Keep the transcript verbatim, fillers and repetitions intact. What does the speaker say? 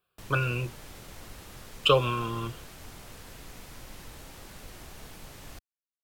มันจม